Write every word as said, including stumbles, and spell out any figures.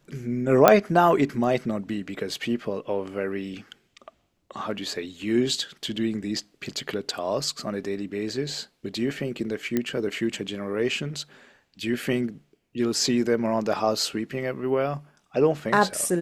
Right now, it might not be because people are very, how do you say, used to doing these particular tasks on a daily basis. But do you think in the future, the future generations, do you think you'll see them around the house sweeping everywhere? I don't think so. Absolutely.